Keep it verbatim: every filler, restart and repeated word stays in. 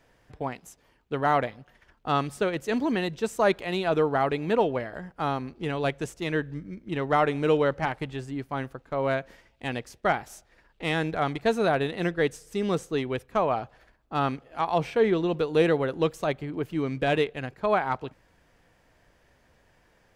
points, the routing. Um, so it's implemented just like any other routing middleware, um, you know, like the standard you know, routing middleware packages that you find for Koa and Express. And um, because of that, it integrates seamlessly with Koa. Um, I'll show you a little bit later what it looks like if you embed it in a Koa application.